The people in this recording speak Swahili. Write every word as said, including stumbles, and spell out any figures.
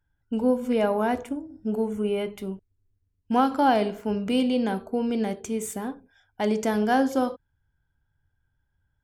Nguvu ya watu, nguvu yetu. Mwaka wa elfu mbili na kumi na tisa alitangazwa